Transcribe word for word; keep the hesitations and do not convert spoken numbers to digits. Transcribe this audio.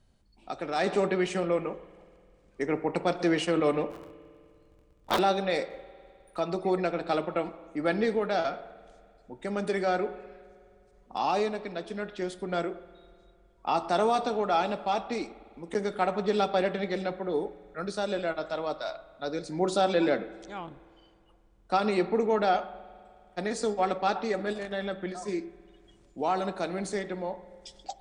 అక్కడ రాయచోటి విషయంలోనూ, ఇక్కడ పుట్టపర్తి విషయంలోనూ, అలాగనే కందుకూరిని అక్కడ కలపటం, ఇవన్నీ కూడా ముఖ్యమంత్రి గారు ఆయనకి నచ్చినట్టు చేసుకున్నారు. ఆ తర్వాత కూడా ఆయన పార్టీ ముఖ్యంగా కడప జిల్లా పర్యటనకి వెళ్ళినప్పుడు రెండు సార్లు వెళ్ళాడు. ఆ తర్వాత నాకు తెలిసి మూడు సార్లు వెళ్ళాడు. కానీ ఎప్పుడు కూడా కనీసం వాళ్ళ పార్టీ ఎమ్మెల్యేనైనా పిలిచి వాళ్ళని కన్విన్స్ చేయటమో,